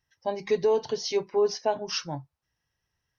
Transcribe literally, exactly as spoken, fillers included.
tandis que d'autres s'y opposent farouchement.